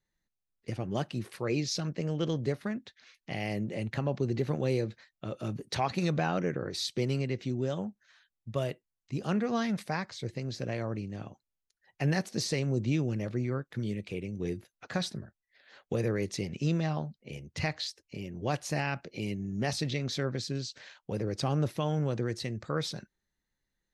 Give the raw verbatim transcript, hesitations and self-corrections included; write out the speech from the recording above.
if I'm lucky, phrase something a little different and, and come up with a different way of, of, of talking about it or spinning it, if you will. But the underlying facts are things that I already know. And that's the same with you whenever you're communicating with a customer, whether it's in email, in text, in WhatsApp, in messaging services, whether it's on the phone, whether it's in person.